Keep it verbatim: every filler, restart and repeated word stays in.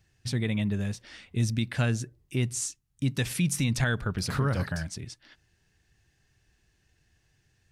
are getting into this is because it's it defeats the entire purpose of Correct. cryptocurrencies.